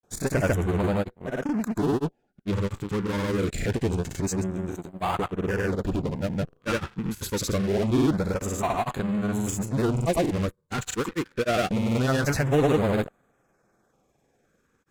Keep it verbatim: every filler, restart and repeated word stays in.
Second half of the movie, I'm like, that could be cool. You know, to figure out like hectic of the that people don't know. Yeah, just focus on one dude, then that's a sock, and then there's a fight. I'm like, that's great. Yeah, and then I have ten more, I'm like,